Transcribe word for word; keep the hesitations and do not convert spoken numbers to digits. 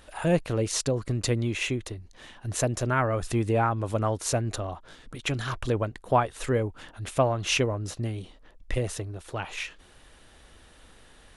Hercules still continued shooting, and sent an arrow through the arm of an old centaur, which unhappily went quite through and fell on Chiron's knee, piercing the flesh.